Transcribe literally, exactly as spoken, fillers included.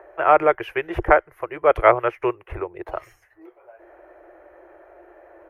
Steinadler Geschwindigkeiten von über dreihundert Stundenkilometern.